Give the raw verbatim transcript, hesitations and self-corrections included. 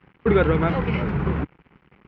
कर रहा हूँ मैम।